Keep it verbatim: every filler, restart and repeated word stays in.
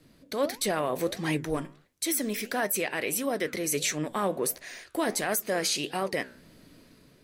Tot ce au avut mai bun. Ce semnificație are ziua de treizeci și unu august? Cu aceasta și alte